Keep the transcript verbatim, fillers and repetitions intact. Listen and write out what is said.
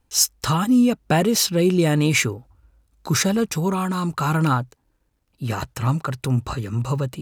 स्थानीयप्यारिस् रैल्यानेषु कुशलचोराणां कारणात् यात्रां कर्तुं भयं भवति।